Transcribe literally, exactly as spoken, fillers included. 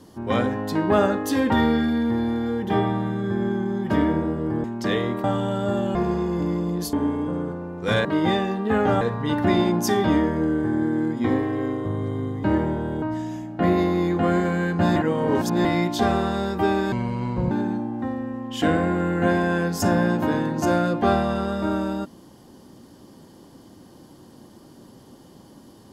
What do you want to do, do, do? Take my shoe. Let me in your arms, let me cling to you, you, you. We were made of each other, sure as heavens above.